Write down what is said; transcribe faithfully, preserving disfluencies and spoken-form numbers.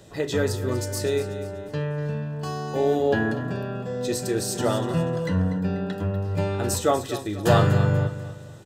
Hey Joes, if you wanted to, or just do a strum, and the strum could just be one.